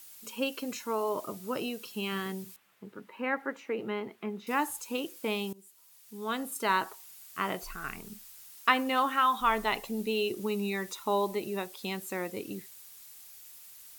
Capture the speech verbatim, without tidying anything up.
take control of what you can and prepare for treatment and just take things one step at a time. I know how hard that can be when you're told that you have cancer, that you